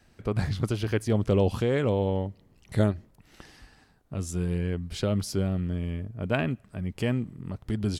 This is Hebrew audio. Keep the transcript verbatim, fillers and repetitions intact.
אתה יודע, יש מצב שחצי יום אתה לא אוכל, או... כן. אז בשלב מסוים, עדיין, אני כן מקפיד בזה